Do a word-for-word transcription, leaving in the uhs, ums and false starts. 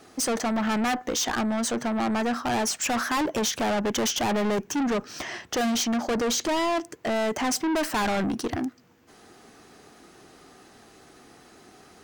سلطان محمد بشه، اما سلطان محمد خوارزمشاه خلعش کرد و به جاش جلال الدین رو جانشین خودش کرد، تصمیم به فرار میگیرن.